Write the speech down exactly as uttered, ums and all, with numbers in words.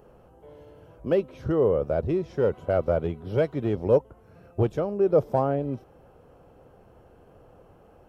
Make sure that his shirts have that executive look which only the fine